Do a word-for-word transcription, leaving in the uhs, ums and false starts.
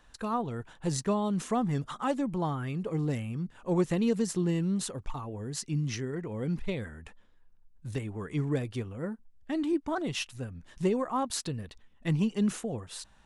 scholar has gone from him either blind or lame, or with any of his limbs or powers injured or impaired. They were irregular, and he punished them. They were obstinate, and he enforced